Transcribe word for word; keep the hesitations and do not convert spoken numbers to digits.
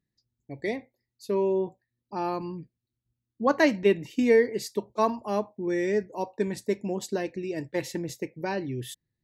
Okay, so um, what I did here is to come up with optimistic, most likely, and pessimistic values.